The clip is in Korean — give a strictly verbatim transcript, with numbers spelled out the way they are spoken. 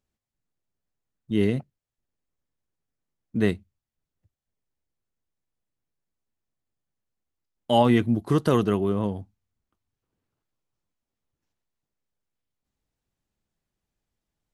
예. 네. 어, 예, 뭐 그렇다 그러더라고요.